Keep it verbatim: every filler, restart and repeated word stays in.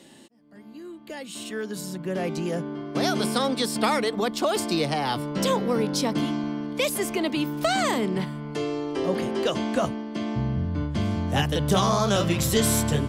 Are you guys sure this is a good idea? Well, the song just started. What choice do you have? Don't worry, Chucky. This is gonna be fun. Okay, go, go. At the dawn of existence,